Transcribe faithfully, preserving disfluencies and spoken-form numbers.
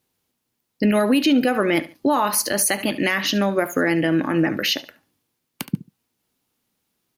The Norwegian government lost a second national referendum on membership.